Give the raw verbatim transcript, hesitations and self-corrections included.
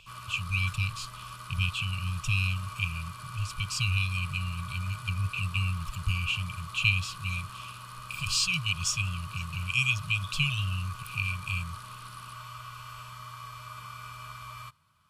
True Blood talks about you all the time, and he speaks so highly of you and, and what the work you're doing with Compassion. And Chase, man, it's so good to see you again, buddy. It has been too long, and, and